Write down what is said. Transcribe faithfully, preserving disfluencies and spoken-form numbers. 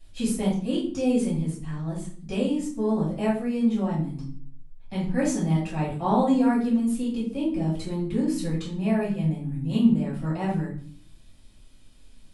She spent eight days in his palace, days full of every enjoyment. And Percinet tried all the arguments he could think of to induce her to marry him and remain there forever.